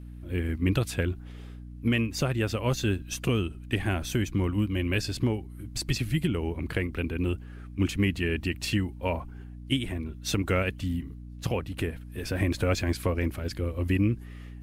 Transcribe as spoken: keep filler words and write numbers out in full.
øh, mindretal. Men så har de altså også strøget det her søgsmål ud med en masse små specifikke love omkring blandt andet multimediedirektiv og e-handel, som gør, at de tror, de kan altså, have en større chance for rent faktisk at, at vinde.